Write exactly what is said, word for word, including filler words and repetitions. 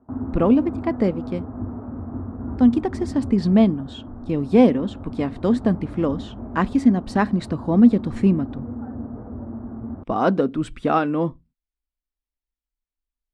Πρόλαβε και κατέβηκε. Τον κοίταξε σαστισμένος και ο γέρος, που και αυτός ήταν τυφλός, άρχισε να ψάχνει στο χώμα για το θύμα του. «Πάντα τους πιάνω»,